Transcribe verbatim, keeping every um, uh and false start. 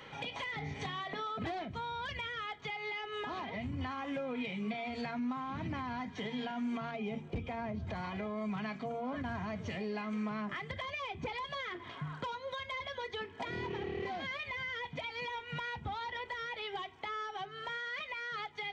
ఎన్నాళ్ళు ఎన్నేళ్ళమ్మ నా చెల్లమ్మ ఎట్టి కష్టాలు మనకు నా చెల్లమ్మ అందుకనే చెల్లమ్మ కొంగు నడుము చుట్టావమ్మ నా చెల్లమ్మ పోరుదారి వట్టావమ్మ